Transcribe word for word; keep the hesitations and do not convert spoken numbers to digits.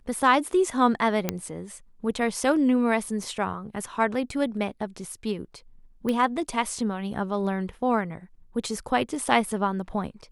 Besides these home evidences, which are so numerous and strong as hardly to admit of dispute, we have the testimony of a learned foreigner, which is quite decisive on the point.